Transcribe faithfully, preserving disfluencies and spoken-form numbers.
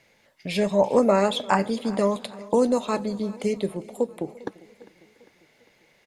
Je rends hommage à l'évidente honorabilité de vos propos.